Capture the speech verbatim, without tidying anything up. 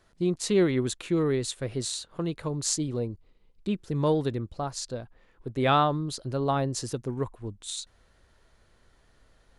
The interior was curious for his honeycomb ceiling, deeply moulded in plaster, with the arms and alliances of the Rookwoods.